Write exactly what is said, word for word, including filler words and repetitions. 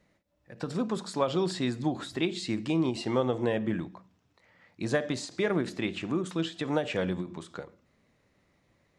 Этот выпуск сложился из двух встреч с Евгенией Семеновной Абелюк. И запись с первой встречи вы услышите в начале выпуска.